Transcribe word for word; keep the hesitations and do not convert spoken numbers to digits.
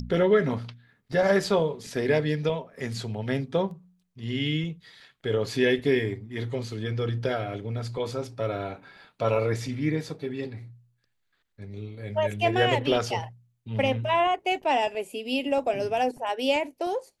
Pero bueno, ya eso se irá viendo en su momento y, pero sí hay que ir construyendo ahorita algunas cosas para, para recibir eso que viene en el, en Pues el qué mediano plazo. maravilla. Ujú. Prepárate para recibirlo con los brazos abiertos